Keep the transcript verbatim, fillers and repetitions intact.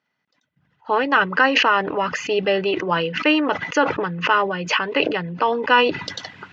海南雞飯或是被列為非物質文化遺產的仁當雞